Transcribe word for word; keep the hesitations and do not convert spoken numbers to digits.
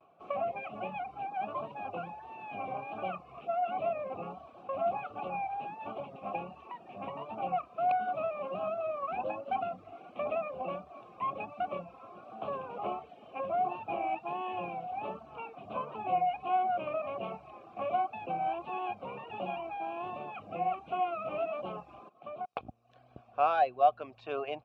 Hi, welcome to